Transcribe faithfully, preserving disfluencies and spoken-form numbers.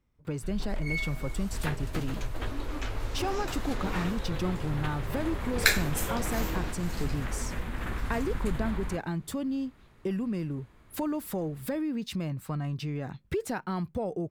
presidential election for twenty twenty-three. Chioma Chukwuka and Uche Jongwu are very close friends outside acting colleagues. Aliko Dangote and Tony Elumelu follow for very rich men for Nigeria. Peter and Paul